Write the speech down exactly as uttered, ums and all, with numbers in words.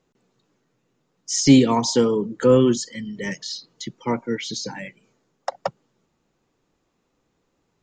See also Goes index to Parker Society.